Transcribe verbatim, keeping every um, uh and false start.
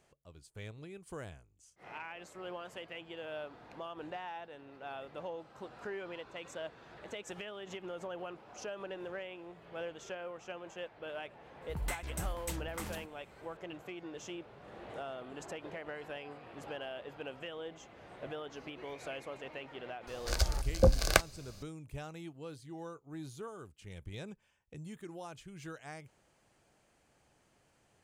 of his family and friends. I just really want to say thank you to Mom and Dad and uh, the whole crew. I mean, it takes a it takes a village, even though there's only one showman in the ring, whether the show or showmanship. But like it back at home and everything, like working and feeding the sheep, um, and just taking care of everything. It's been a it's been a village, a village of people. So I just want to say thank you to that village. Caden Johnson of Boone County was your reserve champion, and you can watch Hoosier Ag